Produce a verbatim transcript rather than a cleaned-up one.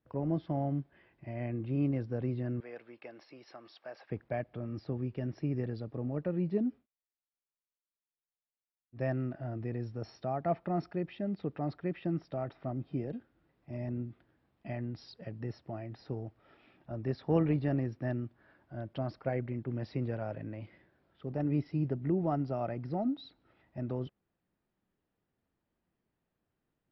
chromosome, and gene is the region where we can see some specific patterns. So we can see there is a promoter region, then uh, there is the start of transcription. So transcription starts from here and ends at this point. So uh, this whole region is then uh, transcribed into messenger R N A. So then we see the blue ones are exons, and those